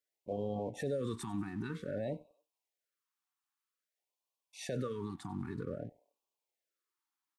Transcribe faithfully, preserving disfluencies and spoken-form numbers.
O Shadow of the Tomb Raider, evet. Shadow of the Tomb Raider, evet.